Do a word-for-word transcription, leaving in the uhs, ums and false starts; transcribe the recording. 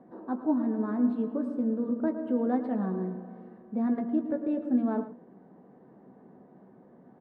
आपको हनुमान जी को सिंदूर का चोला चढ़ाना है। ध्यान रखिए प्रत्येक शनिवार को